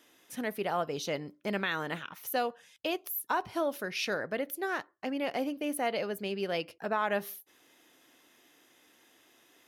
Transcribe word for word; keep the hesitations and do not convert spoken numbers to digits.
six hundred feet of elevation in a mile and a half. So it's uphill for sure, but it's not, I mean, I think they said it was maybe like about a